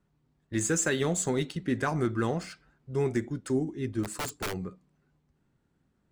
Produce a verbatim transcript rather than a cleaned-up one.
Les assaillants sont équipés d'armes blanches, dont des couteaux et de fausses bombes.